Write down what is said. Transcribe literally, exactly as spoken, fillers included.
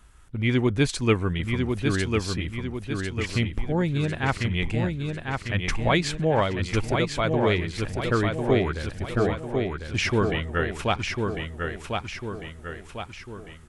But neither would this deliver me. Neither would this deliver me. Neither would this deliver me. It came pouring in after me again, and twice more I was lifted up by the waves, and carried forward, and carried forward. The shore being very flat. The shore being very flat. The shore being very flat. The shore being